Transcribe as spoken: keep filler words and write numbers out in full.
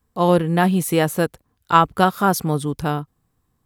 اور نہ ہی سیاست آپ کا خاص موضوع تھا۔